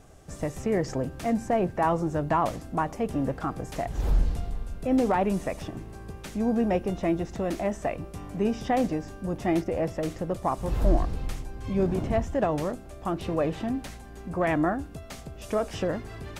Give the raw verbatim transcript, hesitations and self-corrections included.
test seriously and save thousands of dollars by taking the Compass test. In the writing section, you will be making changes to an essay. These changes will change the essay to the proper form. You will be tested over punctuation, grammar, structure,